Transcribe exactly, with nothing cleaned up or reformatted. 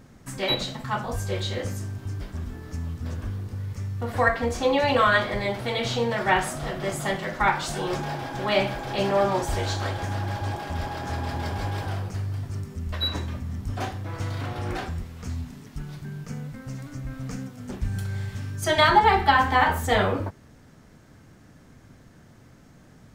stitch, a couple stitches, before continuing on and then finishing the rest of this center crotch seam with a normal stitch length. So now that I've got that sewn,